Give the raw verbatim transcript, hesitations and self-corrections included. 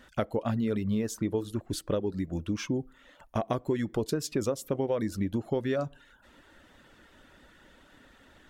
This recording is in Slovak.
ako anjeli niesli vo vzduchu spravodlivú dušu a ako ju po ceste zastavovali zlí duchovia